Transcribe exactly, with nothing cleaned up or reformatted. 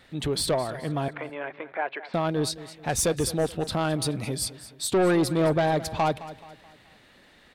into a star, in my opinion. I think Patrick Saunders has said this multiple times in his stories, mailbags, podcasts.